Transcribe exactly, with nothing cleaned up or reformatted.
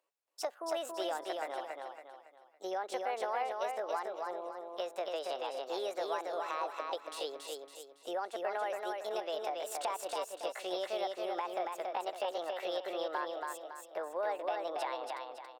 So who so is who the is entrepreneur? The entrepreneur, the entrepreneur is the one who is the visionary. He is the one who has the big dreams. The entrepreneur is the innovator, the strategist, the creator of new methods of penetrating or creating new markets, the world-bending giant.